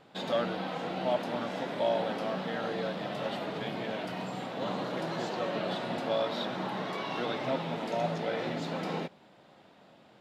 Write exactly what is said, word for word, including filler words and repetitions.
Started Pop Warner football in our area in West Virginia. Picked kids up in a school bus and really helped in a lot of ways.